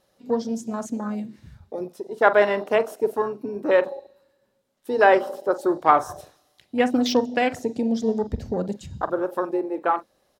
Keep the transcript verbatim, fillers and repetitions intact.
Кожен з нас має. Und ich habe einen Text gefunden, der vielleicht dazu passt. Я знайшов текст, який, можливо, підходить. Aber von dem wir ganz